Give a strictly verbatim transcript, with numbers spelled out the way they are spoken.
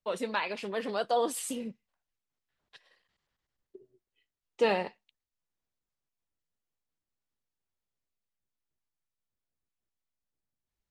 我去买个什么什么东西。对，